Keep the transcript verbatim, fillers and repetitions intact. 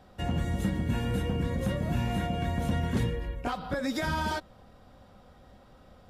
Τα παιδιά